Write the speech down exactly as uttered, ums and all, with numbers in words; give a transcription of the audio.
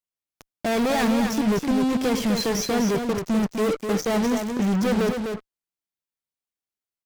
Elle est un outil de communication sociale de proximité au service du développement